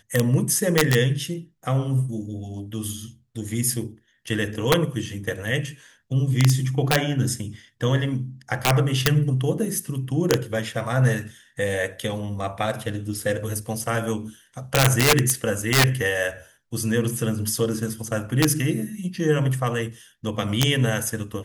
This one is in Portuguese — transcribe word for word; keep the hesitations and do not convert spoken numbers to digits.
É muito semelhante a um o, dos, do vício de eletrônicos, de internet, um vício de cocaína, assim. Então ele acaba mexendo com toda a estrutura que vai chamar, né, é, que é uma parte ali do cérebro responsável a prazer e desprazer, que é os neurotransmissores responsáveis por isso, que a gente geralmente fala aí dopamina, serotonina